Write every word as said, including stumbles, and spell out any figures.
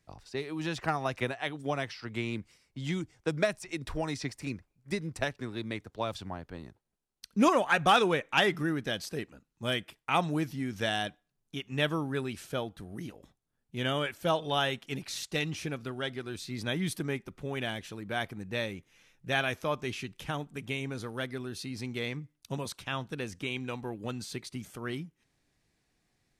It was just kind of like an one extra game. You, the Mets in twenty sixteen didn't technically make the playoffs, in my opinion. No, no. I. By the way, I agree with that statement. Like, I'm with you that it never really felt real. You know, it felt like an extension of the regular season. I used to make the point, actually, back in the day, that I thought they should count the game as a regular season game, almost count it as game number one sixty-three.